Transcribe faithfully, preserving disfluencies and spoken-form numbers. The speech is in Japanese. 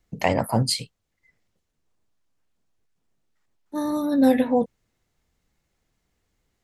みたいな感じ。ああ、なるほど。